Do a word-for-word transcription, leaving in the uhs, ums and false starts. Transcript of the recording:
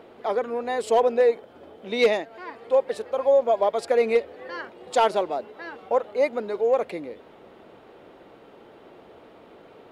अगर उन्होंने सौ बंदे लिए हैं हाँ। तो पचहत्तर को वापस करेंगे हाँ। चार साल बाद हाँ। और एक बंदे को वो रखेंगे।